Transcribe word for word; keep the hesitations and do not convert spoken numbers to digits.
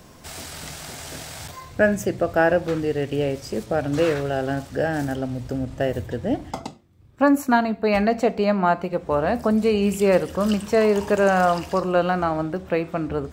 Friends, இப்போ கார boondi ready ஆயிடுச்சு. பாருங்கள் எவ்வளோ அழகாக நல்லா முத்து முத்தாக இருக்குது. ஃப்ரெண்ட்ஸ், நான் இப்போ எண்ணெய் சட்டியை மாற்றிக்க போகிறேன். கொஞ்சம் ஈஸியாக இருக்கும். மிச்சம் இருக்கிற பொருளெல்லாம் நான் வந்து ஃப்ரை பண்ணுறதுக்கு